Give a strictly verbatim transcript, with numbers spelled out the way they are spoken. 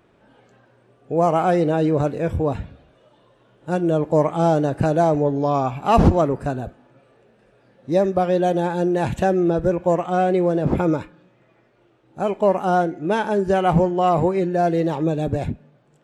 ورأينا أيها الإخوة أن القرآن كلام الله أفضل كلام، ينبغي لنا أن نهتم بالقرآن ونفهمه. القرآن ما أنزله الله إلا لنعمل به،